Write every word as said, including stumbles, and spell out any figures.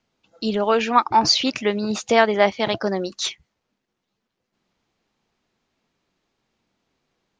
Il rejoint ensuite le ministère des Affaires économiques.